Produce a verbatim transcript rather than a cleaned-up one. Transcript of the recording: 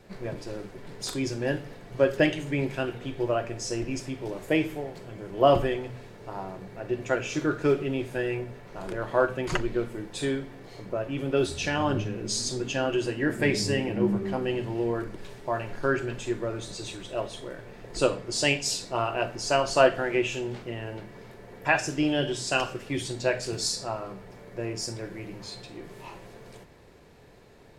We have to squeeze them in. But thank you for being kind of people that I can say, these people are faithful and they're loving. Um, I didn't try to sugarcoat anything. Uh, there are hard things that we go through too. But even those challenges, some of the challenges that you're facing and overcoming in the Lord, are an encouragement to your brothers and sisters elsewhere. So the saints uh, at the Southside congregation in Pasadena, just south of Houston, Texas, uh, they send their greetings to you.